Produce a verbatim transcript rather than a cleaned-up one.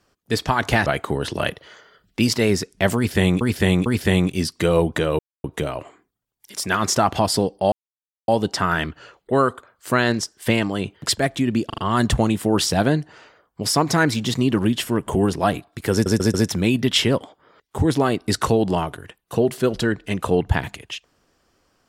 This podcast by Coors Light. These days, everything, everything, everything is go, go, go. It's nonstop hustle all, all the time. Work, friends, family, expect you to be on twenty-four seven. Well, sometimes you just need to reach for a Coors Light because it's, it's, it's made to chill. Coors Light is cold lagered, cold filtered, and cold packaged.